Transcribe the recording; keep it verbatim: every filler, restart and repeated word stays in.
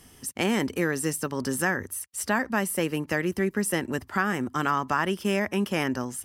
and irresistible desserts. Start by saving thirty-three percent with Prime on all body care and candles.